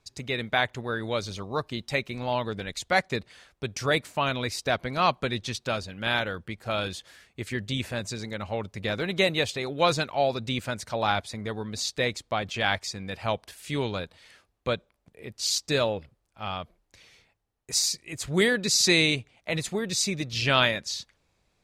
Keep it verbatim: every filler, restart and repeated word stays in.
to get him back to where he was as a rookie, taking longer than expected. But Drake finally stepping up, but it just doesn't matter because if your defense isn't going to hold it together. And again, yesterday, it wasn't all the defense collapsing. There were mistakes by Jackson that helped fuel it. But it's still uh, it's, it's weird to see, and it's weird to see the Giants